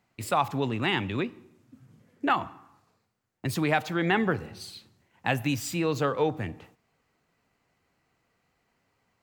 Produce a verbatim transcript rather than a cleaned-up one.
a soft, woolly lamb, do we? No. And so we have to remember this as these seals are opened.